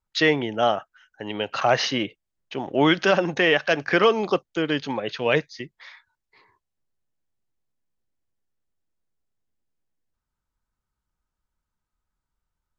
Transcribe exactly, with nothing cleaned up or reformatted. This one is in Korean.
겁쟁이나 아니면 가시, 좀 올드한데 약간 그런 것들을 좀 많이 좋아했지.